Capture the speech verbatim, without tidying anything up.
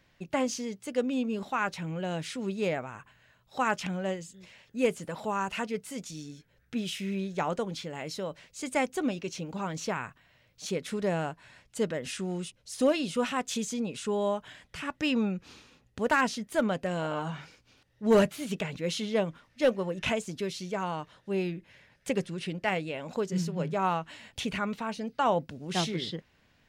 但是这个秘密化成了树叶吧，化成了叶子的花，它就自己必须摇动起来的时候，是在这么一个情况下写出的这本书。所以说它其实你说它并不大是这么的，我自己感觉是认认为我一开始就是要为这个族群代言，或者是我要替他们发声，倒不是。